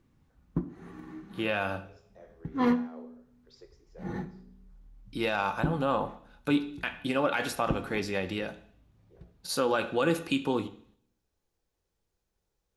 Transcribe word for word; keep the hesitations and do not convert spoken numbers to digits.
Yeah. this every hour for sixty seconds. Yeah, I don't know. But y- you know what? I just thought of a crazy idea. Yeah. So like what if people